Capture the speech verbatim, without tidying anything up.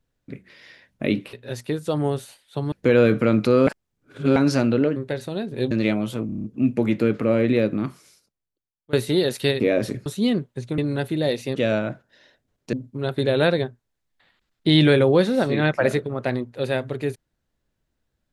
Ahí, que- Es que somos, somos pero de pronto lanzándolo personas. eh, tendríamos un, un poquito de probabilidad, ¿no? Pues sí, es que ¿Qué hace? cien es que en una fila de cien Ya, una fila larga. Y lo de los huesos a mí no sí, me parece claro. como tan, in- o sea, porque